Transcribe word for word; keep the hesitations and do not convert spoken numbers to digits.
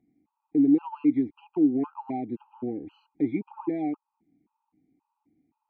In the Middle Ages, people weren't allowed to divorce. As you point out,